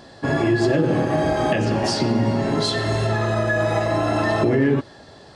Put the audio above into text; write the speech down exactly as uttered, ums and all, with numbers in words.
is ever as it seems. Where